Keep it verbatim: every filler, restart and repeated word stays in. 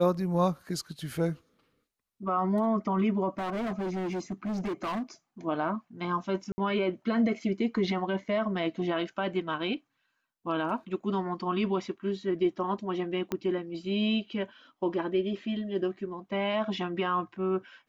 Alors dis-moi, qu'est-ce que tu fais? Bah, moi, en temps libre, pareil, en fait, je, je suis plus détente, voilà. Mais en fait, moi, il y a plein d'activités que j'aimerais faire, mais que j'arrive pas à démarrer, voilà. Du coup, dans mon temps libre, c'est plus détente. Moi, j'aime bien écouter la musique, regarder des films, des documentaires. J'aime bien un peu